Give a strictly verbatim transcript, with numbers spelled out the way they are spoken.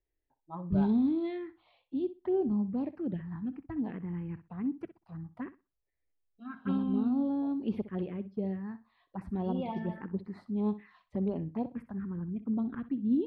Mau nggak? Nah, itu nobar tuh udah lama kita nggak ada layar tancap kan, Kak? Mm-mm. Malam-malam, ih sekali aja. Pas malam Iya. tujuh belas Agustusnya, sambil entar pas tengah malamnya kembang api.